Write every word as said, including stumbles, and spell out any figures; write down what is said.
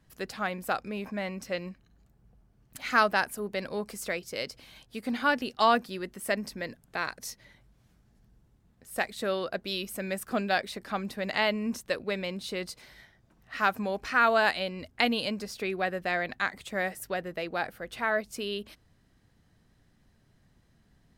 the Time's Up movement and how that's all been orchestrated, you can hardly argue with the sentiment that sexual abuse and misconduct should come to an end, that women should have more power in any industry, whether they're an actress, whether they work for a charity.